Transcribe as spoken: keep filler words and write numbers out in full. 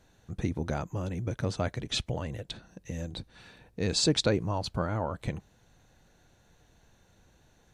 people got money because I could explain it. And uh, six to eight miles per hour can